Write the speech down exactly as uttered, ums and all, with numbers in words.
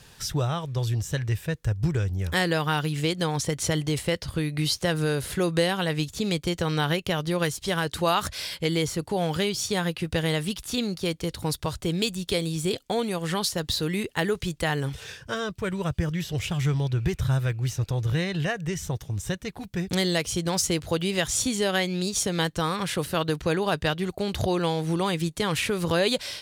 soir dans une salle des fêtes à Boulogne. À leur arrivée dans cette salle des fêtes rue Gustave Flaubert, la victime était en arrêt cardio-respiratoire. Les secours ont réussi à récupérer la victime qui a été transportée médicalisée en urgence absolue à l'hôpital. Un poids lourd a perdu son chargement de betterave à Gouy-Saint-André. La D cent trente-sept est coupée. L'accident s'est produit vers six heures trente ce matin. Un chauffeur de poids lourd a perdu le contrôle en voulant éviter un chevreuil.